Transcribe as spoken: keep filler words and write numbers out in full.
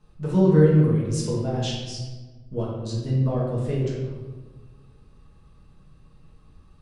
The vulgar ingrate is full of ashes. One was a thin bark of Phaedra.